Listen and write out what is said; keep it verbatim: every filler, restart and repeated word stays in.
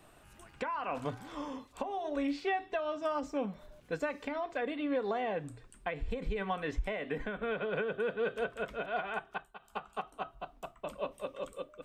Got him! Holy shit, that was awesome! Does that count? I didn't even land. I hit him on his head.